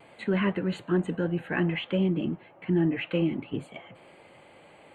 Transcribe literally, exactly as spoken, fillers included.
who have the responsibility for understanding can understand, he said.